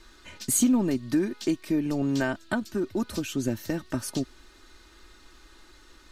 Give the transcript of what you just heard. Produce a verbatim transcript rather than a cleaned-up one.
Si l'on est deux et que l'on a un peu autre chose à faire parce qu'on